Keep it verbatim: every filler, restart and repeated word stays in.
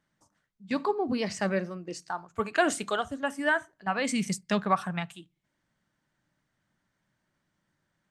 ¿Yo cómo voy a saber dónde estamos? Porque claro, si conoces la ciudad, la ves y dices, tengo que bajarme aquí.